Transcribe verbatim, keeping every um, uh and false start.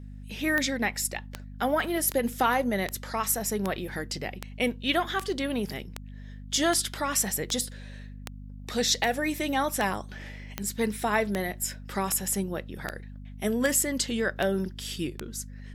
Here's your next step. I want you to spend five minutes processing what you heard today. And you don't have to do anything. Just process it. Just push everything else out and spend five minutes processing what you heard. And listen to your own cues.